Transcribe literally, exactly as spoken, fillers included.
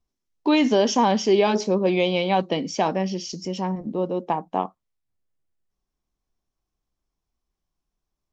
规则上是要求和原言要等效，但是实际上很多都达不到。